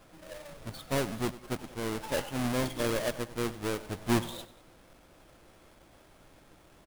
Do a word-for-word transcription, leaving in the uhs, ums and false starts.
Despite good critical reception, most other episodes were produced.